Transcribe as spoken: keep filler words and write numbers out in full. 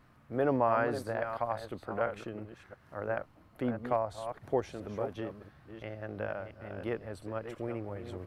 minimize that cost of production or that feed cost portion of the budget and, uh, and get as much weaning weight as we